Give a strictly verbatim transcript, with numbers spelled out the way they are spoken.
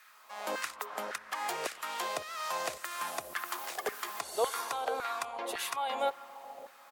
دوست دارم چشمای من